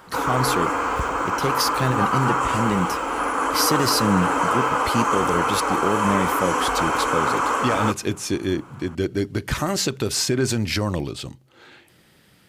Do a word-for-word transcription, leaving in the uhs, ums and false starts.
concert, it takes kind of an independent citizen group of people that are just the ordinary folks to expose it. Yeah, and it's it's it, it, the, the the concept of citizen journalism